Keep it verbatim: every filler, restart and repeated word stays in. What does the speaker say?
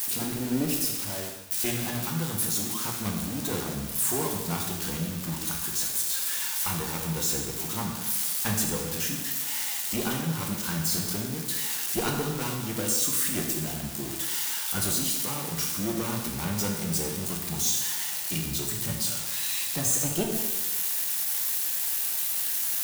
flanken nicht zuteil. In einem anderen Versuch hat man Brüdern vor und nach dem Training Blut abgesetzt. Alle hatten dasselbe Programm. Einziger Unterschied: die einen haben einzeln trainiert, die anderen waren jeweils zu viert in einem Boot, also sichtbar und spürbar gemeinsam im selben Rhythmus, ebenso wie Tänzer. Das ergibt